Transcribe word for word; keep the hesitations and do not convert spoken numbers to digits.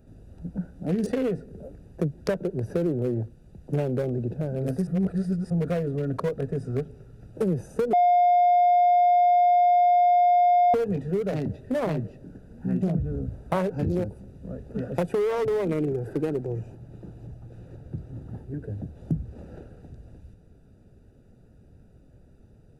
Are you serious? The docket was silly where you ran down the guitar. And this, this is some guy who's wearing a coat like this, is it? It was silly. You told me to do that. Hedge. No. Hedge. Hedge. No. I, Hedge. Yeah. Right. Yeah. I threw all the one anyway. Forget about it. You can.